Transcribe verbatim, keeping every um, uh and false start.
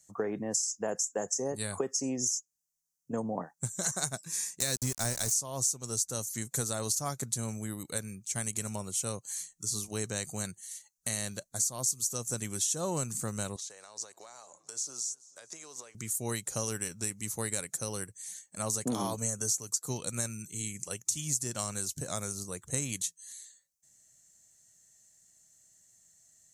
greatness. That's, that's it. Yeah. Quitsies. No more. Yeah, dude, I, I saw some of the stuff because I was talking to him. We were and trying to get him on the show. This was way back when, and I saw some stuff that he was showing from Metal Shade. I was like, "Wow, this is." I think it was like before he colored it, the, before he got it colored, and I was like, mm-hmm. "Oh man, this looks cool." And then he like teased it on his on his like page.